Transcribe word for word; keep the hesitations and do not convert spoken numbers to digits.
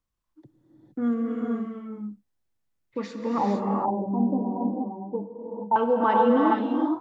Mm, pues supongo, a ver, algo marino.